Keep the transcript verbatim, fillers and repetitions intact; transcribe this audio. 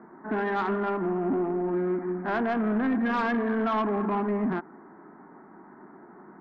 يعلمون ألم نجعل الأرض مهادا